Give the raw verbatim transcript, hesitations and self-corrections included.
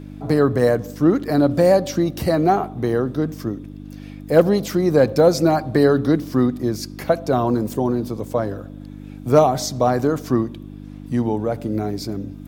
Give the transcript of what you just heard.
bear bad fruit, and a bad tree cannot bear good fruit. Every tree that does not bear good fruit is cut down and thrown into the fire. Thus, by their fruit, you will recognize them.